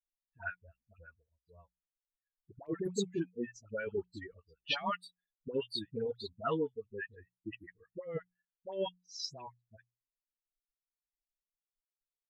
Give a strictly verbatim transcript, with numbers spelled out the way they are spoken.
have that available as well. The power consumption is available to you as a charge. Those you can also download the data if you prefer, or start